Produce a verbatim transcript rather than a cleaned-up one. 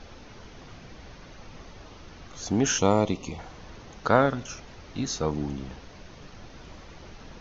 Смешарики, Карыч и Совунья.